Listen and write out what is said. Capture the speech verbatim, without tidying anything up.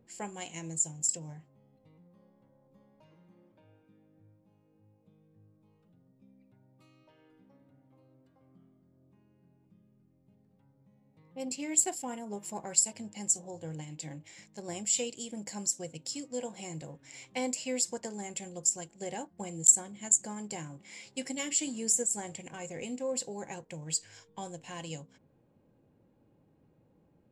from my Amazon store. And here's the final look for our second pencil holder lantern. The lampshade even comes with a cute little handle. And here's what the lantern looks like lit up when the sun has gone down. You can actually use this lantern either indoors or outdoors on the patio.